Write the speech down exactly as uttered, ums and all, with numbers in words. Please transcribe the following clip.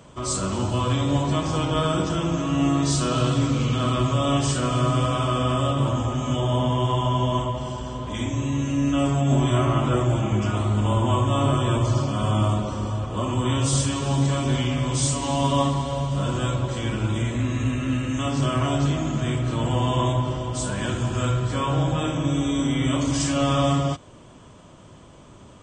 سنقرئك فلا تنسى إلا ما شاء الله إنه يعلم الجهر وما يخفى ونيسرك لليسرى فذكر إن نفعت الذكرى سيذكر من يخشى